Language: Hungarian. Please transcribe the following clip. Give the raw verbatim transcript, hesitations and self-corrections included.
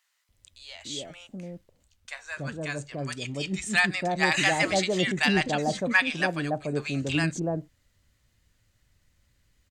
ilyesmik. Kezded, vagy kezdjem? Vagy itt, itt is szeretném, hogy elkezdjem, és így hirtelen lecsapjuk, megint lefagyok, mint a Vinkilenc.